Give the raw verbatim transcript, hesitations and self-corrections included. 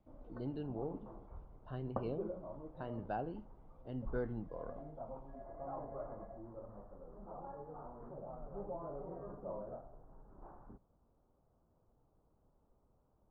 Lindenwold, Pine Hill, Pine Valley, and Burdenboro.